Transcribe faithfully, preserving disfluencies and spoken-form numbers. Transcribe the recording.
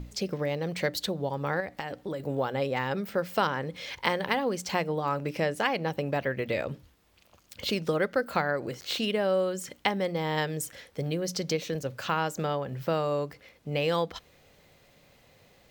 take random trips to Walmart at like one a.m. for fun, and I'd always tag along because I had nothing better to do. She'd load up her cart with Cheetos, M and M's, the newest editions of Cosmo and Vogue, nail polish.